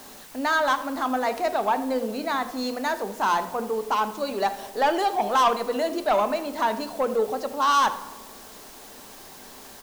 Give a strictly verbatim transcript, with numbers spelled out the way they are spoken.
มันน่ารักมันทำอะไรแค่แบบว่าหนึ่งวินาทีมันน่าสงสารคนดูตามช่วยอยู่แล้วแล้วเรื่องของเราเนี่ยเป็นเรื่องที่แบบว่าไม่มีทางที่คนดูเขาจะพลาด